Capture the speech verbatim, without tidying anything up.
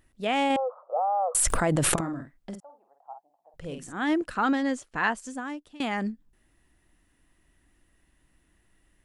Yes, cried the farmer, as though he were talking to the pigs. I'm coming as fast as I can.